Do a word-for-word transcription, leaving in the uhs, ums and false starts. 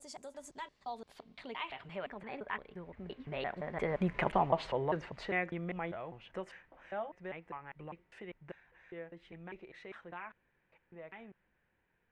is, dat is altijd eigenlijk eigenlijk heel erg kan heel eigenlijk heel een beetje mee. Die kan dan was van land van het werk je met mij dat wel werkt belangrijk vind ik dat je dat je mij ik zeg graag werk